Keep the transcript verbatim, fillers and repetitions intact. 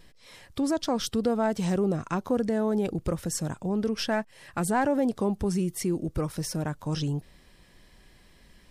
Tu začal študovať hru na akordeóne u profesora Ondruša a zároveň kompozíciu u profesora Kožínka.